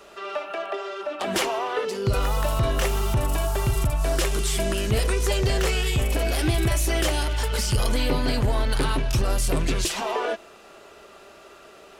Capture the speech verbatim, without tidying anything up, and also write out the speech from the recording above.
I'm hard to love, but you mean everything to me. Don't let me mess it up, cause you're the only one I plus. I'm just hard.